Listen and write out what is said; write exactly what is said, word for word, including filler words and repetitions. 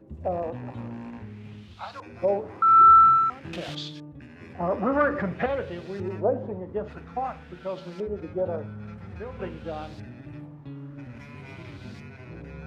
uh, I don't know, contest. Uh, we weren't competitive. We were racing against the clock because we needed to get our building done.